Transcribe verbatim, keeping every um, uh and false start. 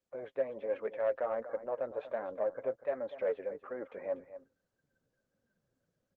Those dangers which our guide could not understand I could have demonstrated and proved to him.